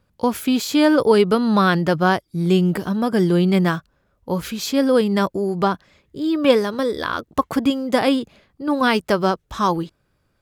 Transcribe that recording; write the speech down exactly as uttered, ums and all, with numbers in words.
Official ꯑꯣꯏꯕ ꯃꯥꯟꯗꯕ link ꯑꯃꯒ ꯂꯣꯏꯅꯅ ꯑꯣꯐꯤꯁꯤꯑꯦꯜ ꯑꯣꯏꯅ ꯎꯕ ꯏꯃꯦꯜ ꯑꯃ ꯂꯥꯛꯄ ꯈꯨꯗꯤꯡꯗ ꯑꯩ ꯅꯨꯡꯉꯥꯏꯇꯕ ꯐꯥꯎꯏ꯫